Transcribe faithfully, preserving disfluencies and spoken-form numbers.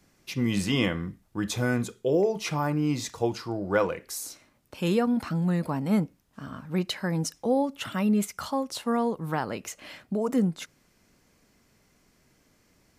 museum returns all Chinese cultural relics. 대형 박물관은 uh, returns all Chinese cultural relics. 모든